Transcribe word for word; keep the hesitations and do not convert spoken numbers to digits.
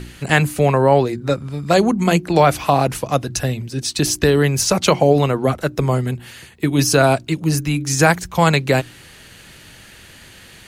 and Fornaroli, they would make life hard for other teams. It's just they're in such a hole and a rut at the moment. It was uh, it was the exact kind of game